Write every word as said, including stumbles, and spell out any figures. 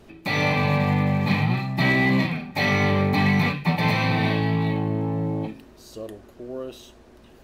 Subtle chorus.